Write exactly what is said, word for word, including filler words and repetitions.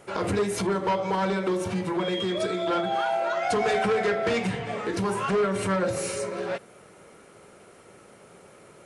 A place where Bob Marley and those people, when they came to England to make reggae big, it was there first.